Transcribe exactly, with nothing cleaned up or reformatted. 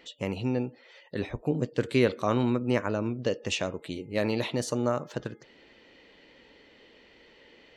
يعني هن الحكومة التركية القانون مبني على مبدأ التشاركية، يعني نحن صلنا فترة